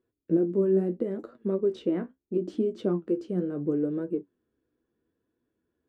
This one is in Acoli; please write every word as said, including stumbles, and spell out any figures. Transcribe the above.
Labolo adek ma gucek gitye cok ki tyen labolo ma